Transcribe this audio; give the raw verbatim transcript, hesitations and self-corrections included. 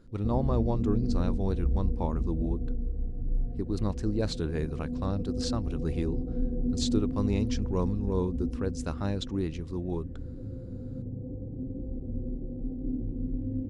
But in all my wanderings I avoided one part of the wood. It was not till yesterday that I climbed to the summit of the hill and stood upon the ancient Roman road that threads the highest ridge of the wood.